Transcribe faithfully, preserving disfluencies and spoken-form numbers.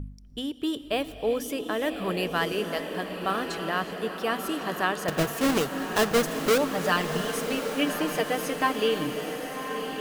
E P F O से अलग होने वाले लगभग पाँच लाख इक्यासी हजार सदस्यों ने अगस्त दो हजार बीस में फिर से सदस्यता ले ली।